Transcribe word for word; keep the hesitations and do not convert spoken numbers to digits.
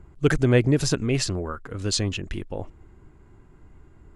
Look at the magnificent mason work of this ancient people.